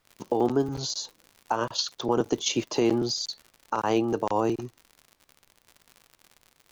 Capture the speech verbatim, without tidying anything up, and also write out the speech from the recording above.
omens?” asked one of the chieftains, eyeing the boy.